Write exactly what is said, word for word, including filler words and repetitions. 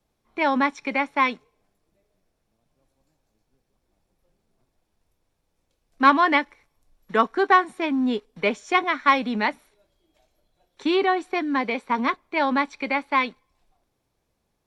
でお待ちください。まもなくろくばん線に列車が入ります。黄色い線まで下がってお待ちください。